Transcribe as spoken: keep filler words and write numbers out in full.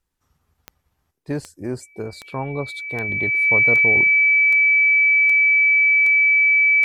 This is the strongest candidate for the role.